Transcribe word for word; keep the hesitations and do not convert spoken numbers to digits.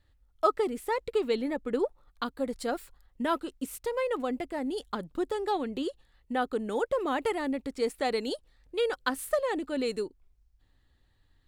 ఒక రిసార్ట్కి వెళ్ళినప్పుడు అక్కడ చెఫ్ నాకు ఇష్టమైన వంటకాన్ని అద్భుతంగా వండి, నాకు నోట మాట రానట్టు చేస్తారని నేను అస్సలు అనుకోలేదు.